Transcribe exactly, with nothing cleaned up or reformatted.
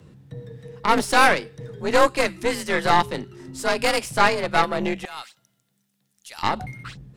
I'm sorry, we don't get visitors often, so I get excited about my new job. Job?